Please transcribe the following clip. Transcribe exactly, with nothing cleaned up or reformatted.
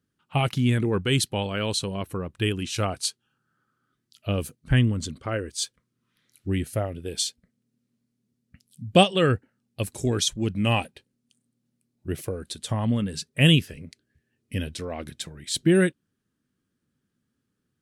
hockey and or baseball, I also offer up daily shots of Penguins and Pirates where you found this. Butler, of course, would not refer to Tomlin as anything in a derogatory spirit.